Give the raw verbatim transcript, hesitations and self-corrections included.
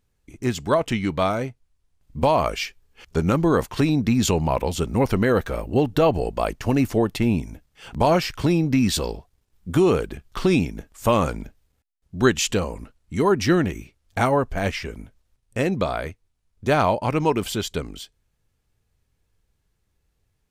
is brought to you by Bosch. The number of clean diesel models in North America will double by twenty fourteen. Bosch Clean Diesel. Good, clean, fun. Bridgestone. Your journey, our passion. And by Dow Automotive Systems.